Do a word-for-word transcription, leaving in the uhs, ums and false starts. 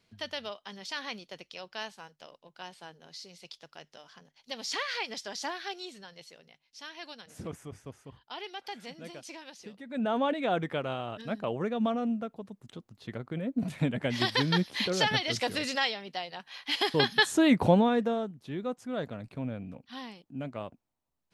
例えば、あの、上海に行った時、お母さんとお母さんの親戚とかと話、でも上海の人は上海ニーズなんですよね。上海語なんですよ。そうそうそうそう。あれまた全然なんか、違いますよ。結局、訛りがあるから、なんかうん。俺が学んだこととちょっと違くねみたいな感じで全然聞き取れなか上海でしかったですよ。通じないよみたいな。そう、ついこの間、じゅうがつぐらいかな、去年の。はい。なんか、